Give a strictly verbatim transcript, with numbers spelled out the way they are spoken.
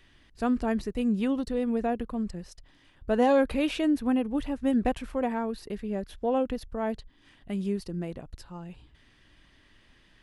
Sometimes the thing yielded to him without a contest, but there were occasions when it would have been better for the house if he had swallowed his pride and used a made-up tie.